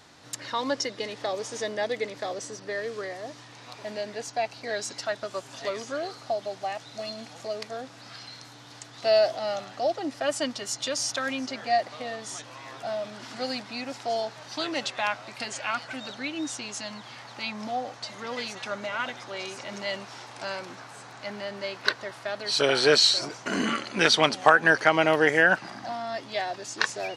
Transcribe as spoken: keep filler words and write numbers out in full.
helmeted guinea fowl. This is another guinea fowl. This is very rare. And then this back here is a type of a plover called a lap-winged plover. The um, golden pheasant is just starting to get his um, really beautiful plumage back, because after the breeding season they molt really dramatically, and then um, and then they get their feathers. So back. Is this so, this one's partner coming over here? Uh, yeah, this is a